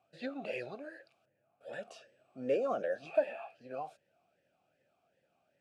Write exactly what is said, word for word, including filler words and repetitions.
You nailing her? What? Nailing her? Yeah, you know.